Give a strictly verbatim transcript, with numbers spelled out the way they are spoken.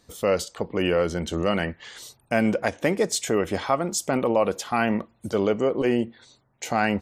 the first couple of years into running. And I think it's true, if you haven't spent a lot of time deliberately trying